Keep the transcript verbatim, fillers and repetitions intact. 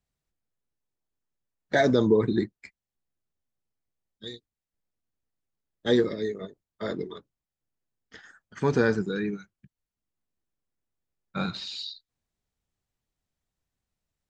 اقدم بقول لك. ايوه ايوه ايوه ايوه اقدم أقدم. ألفين وثلاثة تقريبا. بس